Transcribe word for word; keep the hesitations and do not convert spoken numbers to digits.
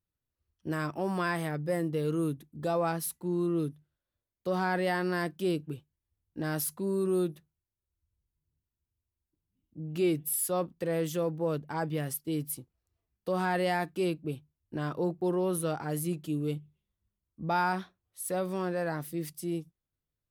na Ụmụahịa Bende Road gawa School Road, tụgharịa n'aka ekpe na School Road Gate Sub-Treasure Board, Abia Steeti, tụgharịa aka ekpe na okporo ụzọ Azikiwe, gbaa seven hundred fifty